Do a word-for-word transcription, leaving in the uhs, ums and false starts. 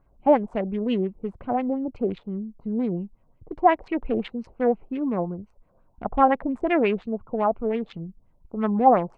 Hence, I believe his kind invitation to me to tax your patience for a few moments upon a consideration of cooperation from a moral